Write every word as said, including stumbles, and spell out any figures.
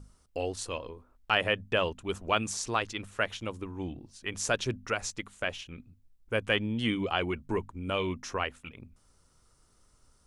Also, I had dealt with one slight infraction of the rules in such a drastic fashion that they knew I would brook no trifling.